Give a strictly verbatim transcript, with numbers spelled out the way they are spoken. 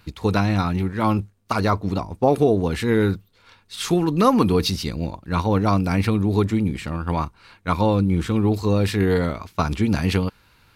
脱单呀，就让大家鼓捣。包括我是出了那么多期节目，然后让男生如何追女生是吧？然后女生如何是反追男生。